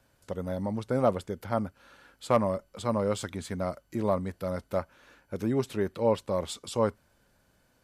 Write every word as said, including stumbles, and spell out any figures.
tarina. Ja mä muistan elävästi, että hän sanoi, sanoi jossakin siinä illan mittaan, että, että U Street All Stars soit